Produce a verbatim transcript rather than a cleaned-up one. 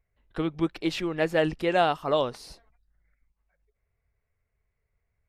كوميك بوك ايشو نزل كده خلاص.